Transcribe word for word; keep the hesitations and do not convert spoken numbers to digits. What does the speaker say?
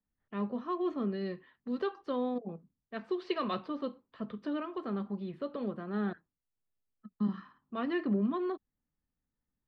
라고 하고서는 무작정 약속 시간 맞춰서 다 도착을 한 거잖아. 거기 있었던 거잖아. 아, 만약에 못 만났,